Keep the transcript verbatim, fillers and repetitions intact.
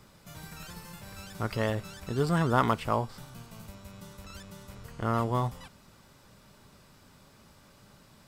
Okay, it doesn't have that much health. Uh, well.